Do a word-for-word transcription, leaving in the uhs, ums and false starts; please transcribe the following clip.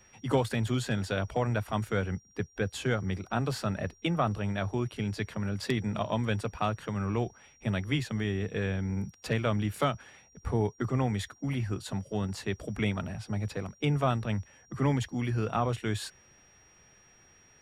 I gårsdagens udsendelse af rapporten, der fremførte debattør Mikkel Andersen, at indvandringen er hovedkilden til kriminaliteten, og omvendt så pegede kriminolog Henrik Vig, som vi øh, talte om lige før, på økonomisk ulighed som roden til problemerne. Så man kan tale om indvandring, økonomisk ulighed, arbejdsløshed,